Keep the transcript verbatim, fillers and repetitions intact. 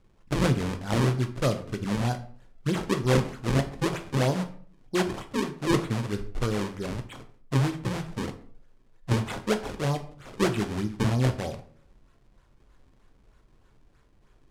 Joining our subteam at Mister Roach went this long, was still working with Pearl Junk in his bathroom, and flip-flopped frigidly down the hall.